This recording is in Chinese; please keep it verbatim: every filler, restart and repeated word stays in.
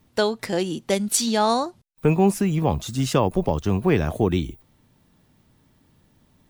都可以登记哦。本公司以往之绩效不保证未来获利。